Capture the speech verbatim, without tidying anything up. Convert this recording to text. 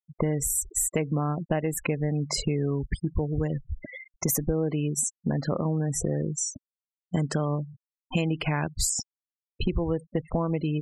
this stigma that is given to people with disabilities, mental illnesses, mental handicaps, people with deformities,